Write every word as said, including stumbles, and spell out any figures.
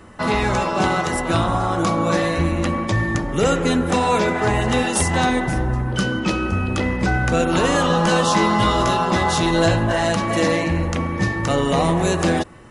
Care about has gone away, looking for a brand new start. But little does she know that when she left that day, along with her